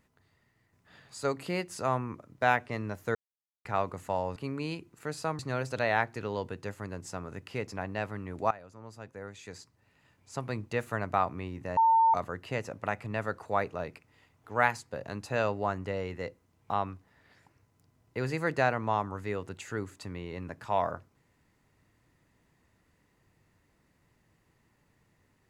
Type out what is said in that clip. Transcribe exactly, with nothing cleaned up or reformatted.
So kids, um, back in the third Cuyahoga Falls, asking me for some noticed that I acted a little bit different than some of the kids, and I never knew why. It was almost like there was just something different about me than other kids, but I could never quite like grasp it until one day that um, it was either Dad or Mom revealed the truth to me in the car.